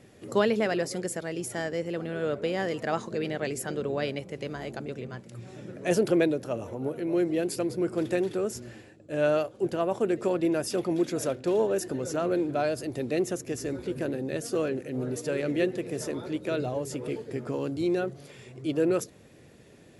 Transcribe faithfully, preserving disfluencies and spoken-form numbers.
¿Cuál es la evaluación que se realiza desde la Unión Europea del trabajo que viene realizando Uruguay en este tema de cambio climático? Es un tremendo trabajo, muy, muy bien, estamos muy contentos. Uh, un trabajo de coordinación con muchos actores, como saben, varias intendencias que se implican en eso, el, el Ministerio de Ambiente que se implica, la O S I que, que coordina, y de nuestro